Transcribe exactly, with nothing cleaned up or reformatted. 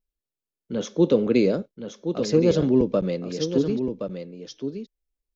Nascut a Hongria, nascut el seu desenvolupament i estudis